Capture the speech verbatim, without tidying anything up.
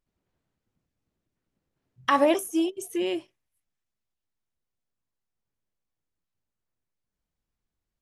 A ver, sí, sí.